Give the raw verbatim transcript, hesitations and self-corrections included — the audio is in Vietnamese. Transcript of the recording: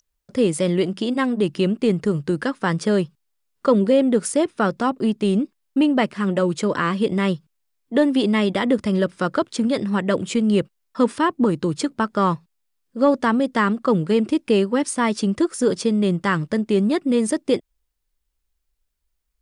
Có thể rèn luyện kỹ năng để kiếm tiền thưởng từ các ván chơi. Cổng game được xếp vào top uy tín, minh bạch hàng đầu châu Á hiện nay. Đơn vị này đã được thành lập và cấp chứng nhận hoạt động chuyên nghiệp, hợp pháp bởi tổ chức Parkour. Go tám mươi tám cổng game thiết kế website chính thức dựa trên nền tảng tân tiến nhất nên rất tiện